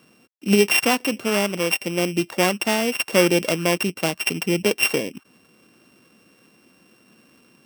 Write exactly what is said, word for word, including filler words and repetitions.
The extracted parameters can then be quantized, coded, and multiplexed into a bit stream.